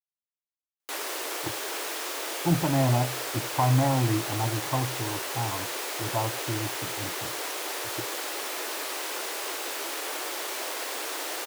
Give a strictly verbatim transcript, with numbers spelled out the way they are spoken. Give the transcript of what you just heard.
Punta is primarily an agricultural town without touristic interest.